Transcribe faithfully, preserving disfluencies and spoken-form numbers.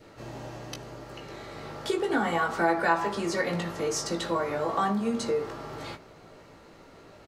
Keep an eye out for our graphic user interface tutorial on YouTube.